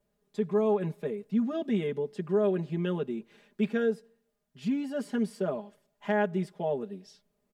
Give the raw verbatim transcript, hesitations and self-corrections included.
to grow in faith. You will be able to grow in humility because Jesus himself had these qualities.